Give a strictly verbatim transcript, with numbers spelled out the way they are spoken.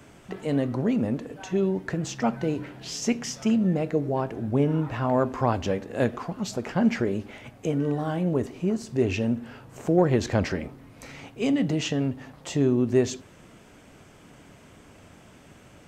an agreement to construct a sixty megawatt wind power project across the country in line with his vision for his country. In addition to this